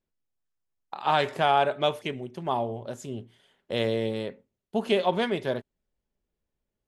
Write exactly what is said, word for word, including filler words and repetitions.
Ai, cara, mas eu fiquei muito mal, assim, é... porque, obviamente, eu era